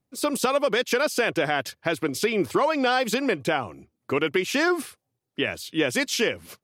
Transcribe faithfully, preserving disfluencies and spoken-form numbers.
Some son of a bitch in a Santa hat has been seen throwing knives in Midtown. Could it be Shiv? Yes, yes, it's Shiv.